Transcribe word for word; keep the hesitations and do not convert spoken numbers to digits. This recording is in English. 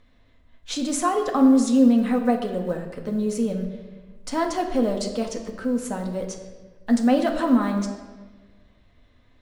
She decided on resuming her regular work at the museum, turned her pillow to get at the cool side of it, and made up her mind